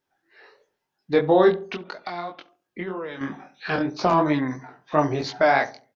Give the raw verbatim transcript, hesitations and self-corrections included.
The boy took out Urim and Thummim from his bag.